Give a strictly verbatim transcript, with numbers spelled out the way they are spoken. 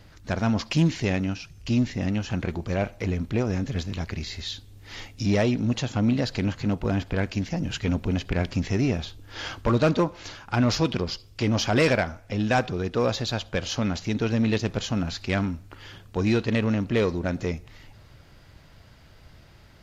Tardamos quince años, quince años en recuperar el empleo de antes de la crisis. Y hay muchas familias que no es que no puedan esperar quince años, que no pueden esperar quince días. Por lo tanto, a nosotros, que nos alegra el dato de todas esas personas, cientos de miles de personas que han podido tener un empleo durante